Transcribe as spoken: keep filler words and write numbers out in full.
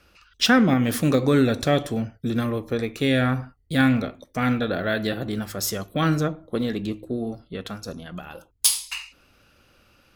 Chama amefunga goli la tatu linalopelekea Yanga kupanda daraja hadi nafasi ya kwanza kwenye ligi kuu ya Tanzania bara.